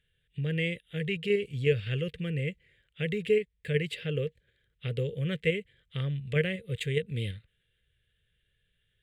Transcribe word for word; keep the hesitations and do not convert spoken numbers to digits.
ᱢᱟᱱᱮ ᱟᱹᱰᱤᱜᱮ ᱤᱭᱟᱹ ᱦᱟᱞᱚᱛ ᱢᱟᱱᱮ ᱟᱹᱰᱤᱜᱮ ᱠᱟᱲᱤᱪ ᱦᱟᱞᱚᱛ ᱾ ᱟᱫᱚ ᱚᱱᱟᱛᱮ ᱟᱢ ᱵᱟᱲᱟᱭ ᱚᱪᱚᱭᱮᱫ ᱢᱮᱭᱟ ᱾